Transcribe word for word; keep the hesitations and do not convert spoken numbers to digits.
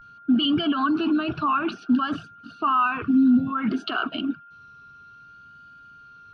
being alone with my thoughts was far more disturbing.